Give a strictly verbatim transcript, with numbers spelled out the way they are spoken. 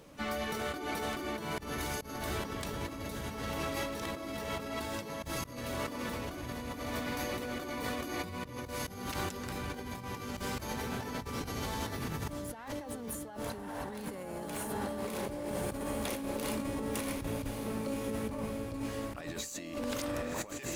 I just see